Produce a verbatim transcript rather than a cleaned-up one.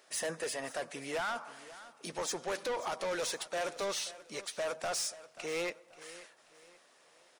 presentes en esta actividad y por supuesto a todos los expertos y expertas que